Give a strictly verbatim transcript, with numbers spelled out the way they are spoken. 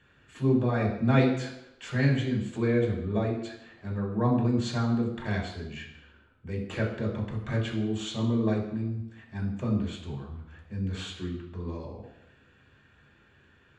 Flew by at night, transient flares of light, and a rumbling sound of passage. They kept up a perpetual summer lightning and thunderstorm in the street below.